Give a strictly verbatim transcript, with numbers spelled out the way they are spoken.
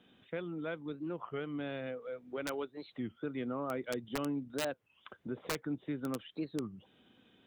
fell in love with Nuchrem uh, when I was in Shtisel. You know, I, I joined that the second season of Shtisel